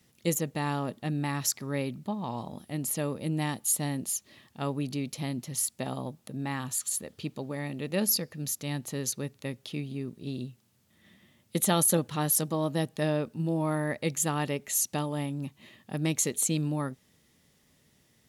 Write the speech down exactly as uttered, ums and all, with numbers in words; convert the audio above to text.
is about a masquerade ball. And so in that sense, uh, we do tend to spell the masks that people wear under those circumstances with the Q U E. It's also possible that the more exotic spelling uh, makes it seem more